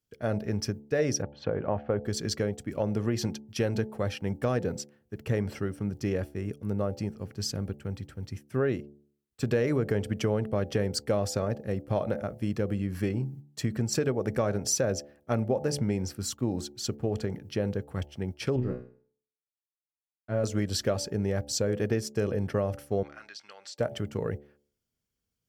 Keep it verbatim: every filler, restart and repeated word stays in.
And in today's episode, our focus is going to be on the recent gender questioning guidance that came through from the D F E on the nineteenth of December twenty twenty-three. Today, we're going to be joined by James Garside, a partner at V W V, to consider what the guidance says and what this means for schools supporting gender questioning children. As we discuss in the episode, it is still in draft form and is non-statutory.